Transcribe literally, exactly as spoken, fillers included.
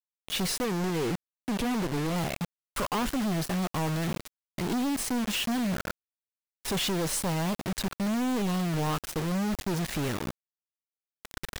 She so knew he gambled away, for often he was out all night, and even seemed to shun her. So she was sad and took many long walks alone through the field.